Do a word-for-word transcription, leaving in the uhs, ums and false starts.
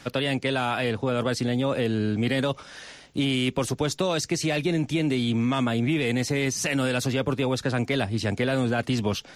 en que la, el jugador brasileño, el Mineiro. Y, por supuesto, es que si alguien entiende y mama y vive en ese seno de la Sociedad Deportiva Huesca es Anquela, y si Anquela nos da atisbos